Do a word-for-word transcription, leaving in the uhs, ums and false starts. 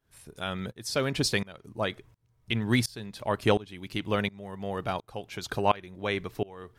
Um, it's so interesting that, like, in recent archaeology, we keep learning more and more about cultures colliding way before